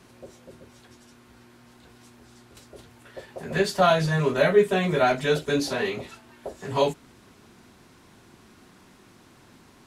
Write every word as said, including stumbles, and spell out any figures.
And this ties in with everything that I've just been saying. And hope